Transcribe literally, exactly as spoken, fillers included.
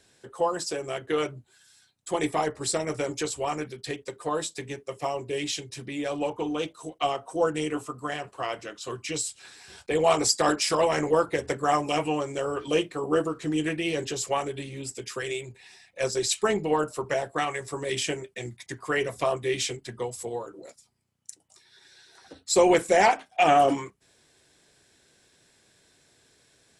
the course, and a good twenty-five percent of them just wanted to take the course to get the foundation to be a local lake uh, coordinator for grant projects, or just they want to start shoreline work at the ground level in their lake or river community and just wanted to use the training as a springboard for background information and to create a foundation to go forward with. So with that, um,